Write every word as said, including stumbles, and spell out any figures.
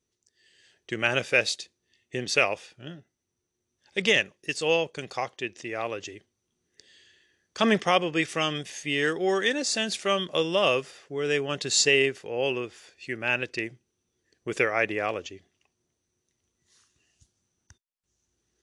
to manifest himself. Again, it's all concocted theology, coming probably from fear, or in a sense from a love where they want to save all of humanity with their ideology.